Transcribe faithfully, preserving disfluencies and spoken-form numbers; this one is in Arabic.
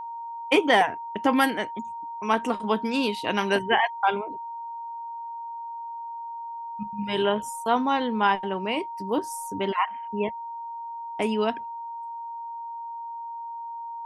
ايه ده؟ طب ما ما تلخبطنيش، انا ملزقه المعلومات. ملصمه المعلومات، بص بالعافيه. ايوه.